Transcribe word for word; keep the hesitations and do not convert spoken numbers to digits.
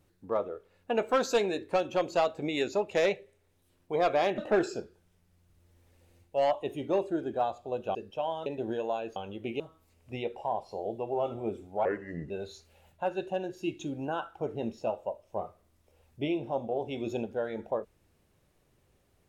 brother. And the first thing that jumps out to me is, okay, we have Andrew person. Well, if you go through the Gospel of John, John begin to realize, you begin the apostle, the one who is writing this, has a tendency to not put himself up front. Being humble, he was in a very important